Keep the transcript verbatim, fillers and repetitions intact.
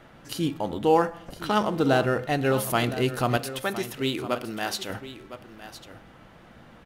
key on the door, climb up the ladder, and they'll find a Combat twenty-three Weapon Master.